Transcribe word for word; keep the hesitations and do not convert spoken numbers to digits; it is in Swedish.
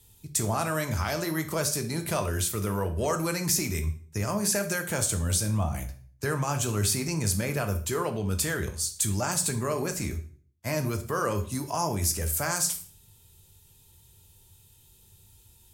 To honoring highly requested new colors for their award-winning seating, they always have their customers in mind. Their modular seating is made out of durable materials to last and grow with you. And with Burrow, you always get fast,